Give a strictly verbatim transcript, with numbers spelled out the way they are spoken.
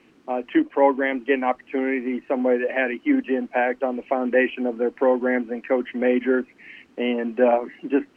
uh, two programs get an opportunity, somebody that had a huge impact on the foundation of their programs, and Coach Majors. And uh, just